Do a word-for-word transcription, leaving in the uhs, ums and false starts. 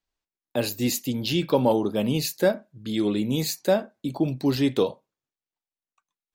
Es distingí com a organista, violinista i compositor.